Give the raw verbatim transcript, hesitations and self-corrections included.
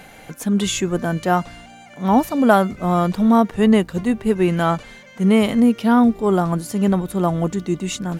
samdi shubadan cha ngao samula thongma phene khadu phebina dine ane khyang ko lang ju sengena bo thola ngodu du du shina